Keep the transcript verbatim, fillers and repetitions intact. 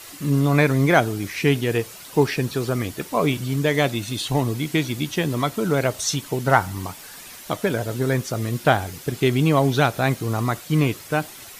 non ero in grado di scegliere coscienziosamente. Poi gli indagati si sono difesi dicendo ma quello era psicodramma, ma quella era violenza mentale, perché veniva usata anche una macchinetta